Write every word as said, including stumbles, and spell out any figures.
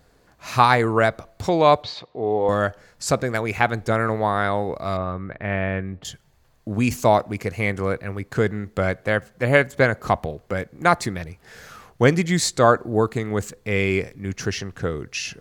high rep pull-ups or something that we haven't done in a while, um, and we thought we could handle it and we couldn't, but there there has been a couple, but not too many. When did you start working with a nutrition coach?